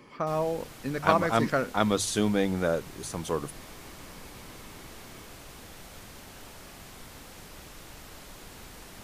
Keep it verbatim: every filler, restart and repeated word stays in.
how in the comics I'm, I'm, kind of... I'm assuming that some sort of